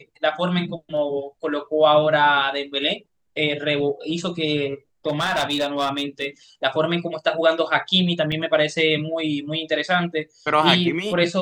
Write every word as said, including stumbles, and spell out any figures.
la forma en cómo colocó ahora a Dembélé eh, hizo que tomara vida nuevamente. La forma en cómo está jugando Hakimi también me parece muy, muy interesante. Pero Hakimi, y por eso,